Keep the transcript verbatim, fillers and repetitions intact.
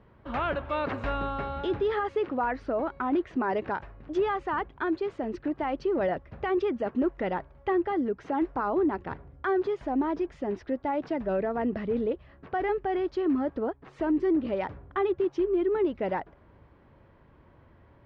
इतिहासीक वारसो आणि स्मारका जी आसात आमचे संस्कृतायेची वळख तांची जपणूक करात, तांकां लुकसाण पावू नाकात। आमचे सामाजिक संस्कृतायेच्या गौरवान भरिल्ले परंपरेचे महत्व समजून घेयात आणि तिची निर्मणी करात।